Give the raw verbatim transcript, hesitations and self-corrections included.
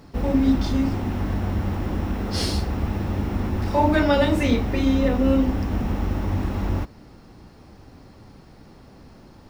โอมีคิดคบกันมาตั้งสี่ปีอะมึง